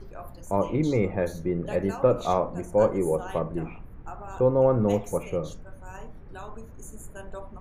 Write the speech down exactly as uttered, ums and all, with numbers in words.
or it may have been edited out before it was published, so no one knows for sure.